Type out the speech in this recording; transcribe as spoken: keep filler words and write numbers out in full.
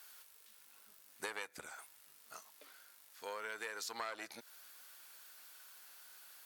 Det vet dere. Ja. For dere som er litt